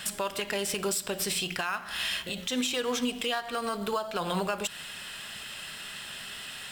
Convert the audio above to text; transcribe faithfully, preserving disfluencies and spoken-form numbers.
sport, jaka jest jego specyfika i czym się różni triatlon od duatlonu? Mogłabyś